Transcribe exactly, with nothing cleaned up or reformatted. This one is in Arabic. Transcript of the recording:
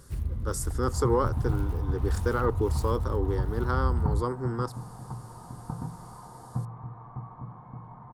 بس في نفس الوقت ال- اللي بيخترع الكورسات او بيعملها معظمهم ناس